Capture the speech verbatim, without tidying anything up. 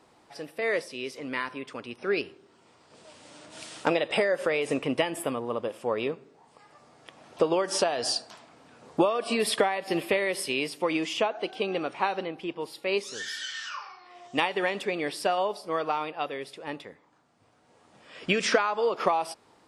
and Pharisees in Matthew twenty-three. I'm going to paraphrase and condense them a little bit for you. The Lord says, "Woe to you, scribes and Pharisees, for you shut the kingdom of heaven in people's faces, neither entering yourselves nor allowing others to enter. You travel across